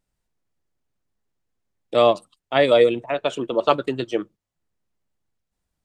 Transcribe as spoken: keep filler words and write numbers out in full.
اه، ايوه ايوه، الامتحانات عشان بتبقى صعبه تنزل جيم.